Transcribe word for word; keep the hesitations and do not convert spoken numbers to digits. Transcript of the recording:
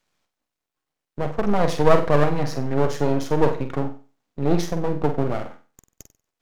La forma de llevar Cabañas el negocio del zoológico le hizo muy popular.